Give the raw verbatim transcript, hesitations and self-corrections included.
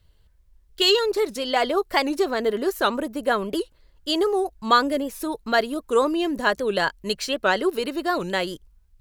కెయోంఝర్ జిల్లాలో ఖనిజ వనరులు సమృద్ధిగా ఉండి, ఇనుము, మాంగనీసు మరియు క్రోమియం ధాతువుల నిక్షేపాలు విరివిగా ఉన్నాయి.